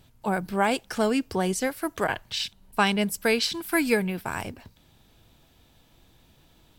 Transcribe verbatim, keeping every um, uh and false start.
or a bright Chloe blazer for brunch. Find inspiration for your new vibe.